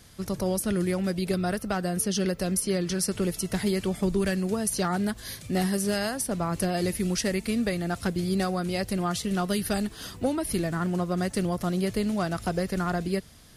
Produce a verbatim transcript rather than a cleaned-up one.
تتواصل اليوم بجمارة بعد أن سجلت أمس الجلسة الافتتاحية حضورا واسعا ناهز سبعة آلاف مشارك بين نقابيين ومئة وعشرين ضيفا ممثلا عن منظمات وطنية ونقابات عربية.